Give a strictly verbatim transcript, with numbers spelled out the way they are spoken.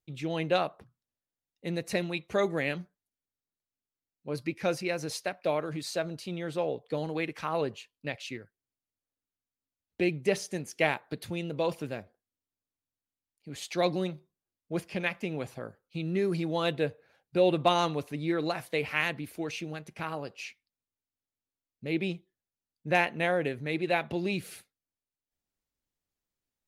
he joined up in the ten-week program was because he has a stepdaughter who's seventeen years old, going away to college next year. Big distance gap between the both of them. He was struggling with connecting with her. He knew he wanted to build a bond with the year left they had before she went to college. Maybe that narrative, maybe that belief